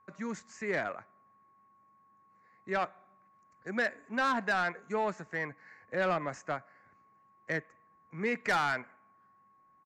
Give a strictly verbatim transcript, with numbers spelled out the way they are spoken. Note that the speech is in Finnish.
just siellä. Ja me nähdään Joosefin elämästä, että mikään